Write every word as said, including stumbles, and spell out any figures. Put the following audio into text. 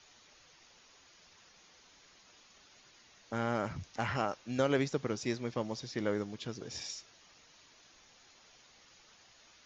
Ah, ajá, no la he visto, pero sí es muy famoso y sí la he oído muchas veces.